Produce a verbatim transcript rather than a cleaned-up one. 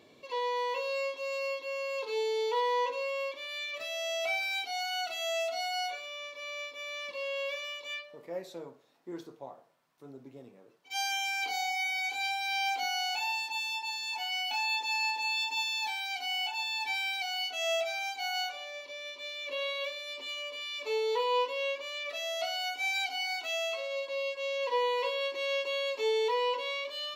Okay, so here's the part from the beginning of it.